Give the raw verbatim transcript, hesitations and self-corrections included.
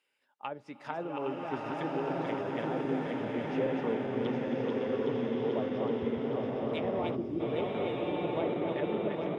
Obviously, Kyler Murray, because he's a little bit like a gentle, like, and like, everybody